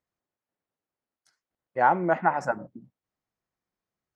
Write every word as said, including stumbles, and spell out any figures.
يا عم احنا حسبنا.